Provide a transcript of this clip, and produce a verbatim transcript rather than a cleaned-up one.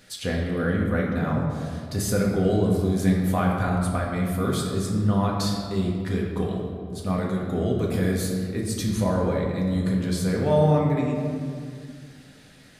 It's January right now. To set a goal of losing five pounds by May first is not a good goal. It's not a good goal because it's too far away, and you can just say, well, I'm going to eat